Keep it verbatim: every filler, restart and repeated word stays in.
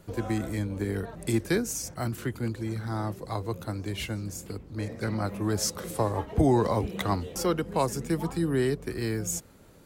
to be in their eighties and frequently have other conditions that make them at risk for a poor outcome. So the positivity rate is